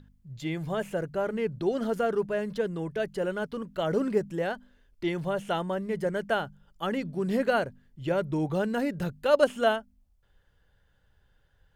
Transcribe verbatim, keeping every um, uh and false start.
जेव्हा सरकारने दोन हजार रुपयांच्या नोटा चलनातून काढून घेतल्या तेव्हा सामान्य जनता आणि गुन्हेगार या दोघांनाही धक्का बसला.